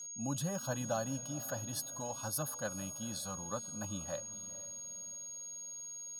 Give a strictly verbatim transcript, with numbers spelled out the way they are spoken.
مجھے خریداری کی فہرست کو حذف کرنے کی ضرورت نہیں ہے۔